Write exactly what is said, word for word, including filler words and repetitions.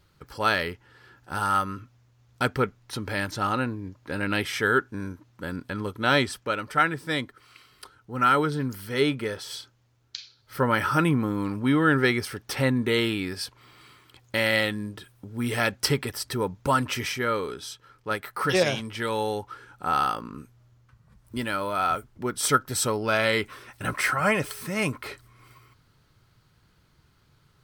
play. Um, I put some pants on and, and a nice shirt and, and, and look nice. But I'm trying to think, when I was in Vegas for my honeymoon, we were in Vegas for ten days, and we had tickets to a bunch of shows, like Chris yeah. Angel, um, you know, uh, with Cirque du Soleil, and I'm trying to think,